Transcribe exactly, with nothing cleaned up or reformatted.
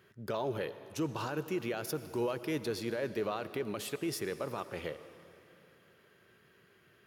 گاؤں ہے جو بھارتی ریاست گوا کے جزیرۂ دیور کے مشرقی سرے پر واقع ہے۔